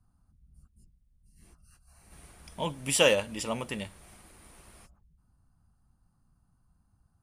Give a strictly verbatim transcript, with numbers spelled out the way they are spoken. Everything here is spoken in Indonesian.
Oh bisa ya diselamatin ya?